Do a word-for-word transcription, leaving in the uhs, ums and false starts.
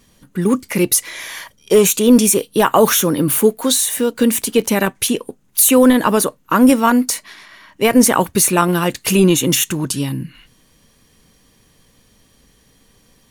Blutkrebs. Stehen diese ja auch schon im Fokus für künftige Therapieoptionen, aber so angewandt werden sie auch bislang halt klinisch in Studien.